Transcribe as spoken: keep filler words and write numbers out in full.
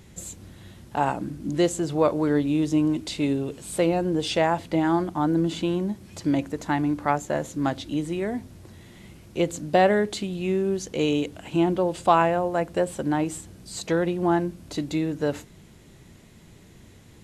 Um, this is what we're using to sand the shaft down on the machine to make the timing process much easier. It's better to use a handled file like this, a nice sturdy one, to do the